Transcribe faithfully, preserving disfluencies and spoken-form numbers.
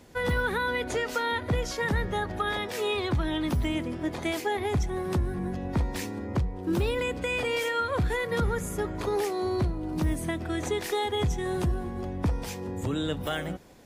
मिले तेरी रूह नू सुकून ऐसा कुछ कर जा फुल बन